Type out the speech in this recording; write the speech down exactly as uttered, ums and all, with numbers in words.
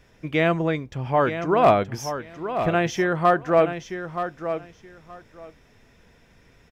gambling to hard gambling drugs. To hard drugs. Can I share hard drug? Can I share hard drug?